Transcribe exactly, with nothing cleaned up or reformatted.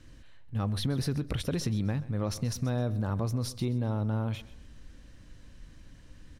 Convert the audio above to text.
No a musíme vysvětlit, proč tady sedíme. My vlastně jsme v návaznosti na náš